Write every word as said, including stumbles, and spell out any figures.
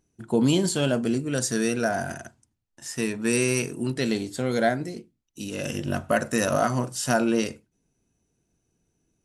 Al comienzo de la película se ve la, se ve un televisor grande y en la parte de abajo sale